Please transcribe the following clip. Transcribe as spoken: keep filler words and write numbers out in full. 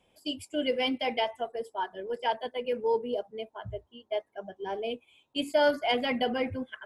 seeks to revenge the death of his father. वो चाहता था कि वो भी अपने फादर की डेथ का बदला ले. He serves as a double to